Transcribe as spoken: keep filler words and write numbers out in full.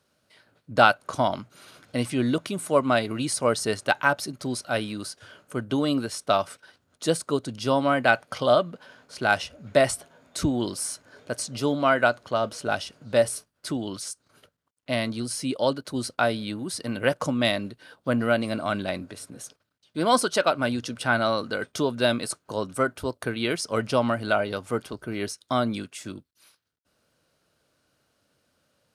dot com. And if you're looking for my resources, the apps and tools I use for doing this stuff, just go to jomar dot club slash best tools. That's jomar dot club slash best tools. And you'll see all the tools I use and recommend when running an online business. You can also check out my YouTube channel. There are two of them. It's called Virtual Careers, or Jomar Hilario Virtual Careers on YouTube.